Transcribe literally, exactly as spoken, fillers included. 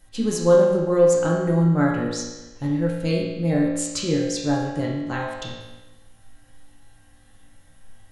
She was one of the world's unknown martyrs, and her fate merits tears rather than laughter.